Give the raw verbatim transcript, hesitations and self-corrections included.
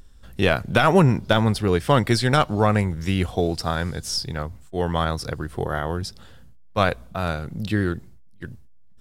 Yeah, that one that one's really fun because you're not running the whole time. It's, you know, four miles every four hours, but uh, you're you're